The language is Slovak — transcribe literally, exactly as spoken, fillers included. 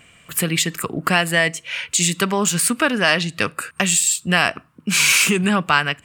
chceli všetko ukázať. Čiže to bol že super zážitok. Až na jedného pána,